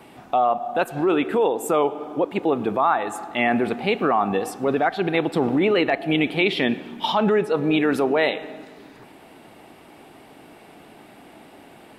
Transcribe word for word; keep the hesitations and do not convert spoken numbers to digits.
Uh, that's really cool. So what people have devised, and there's a paper on this, where they've actually been able to relay that communication hundreds of meters away.